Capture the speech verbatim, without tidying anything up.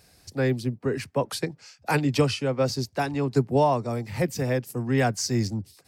names in British boxing. Anthony Joshua versus Daniel Dubois going head-to-head for Riyadh season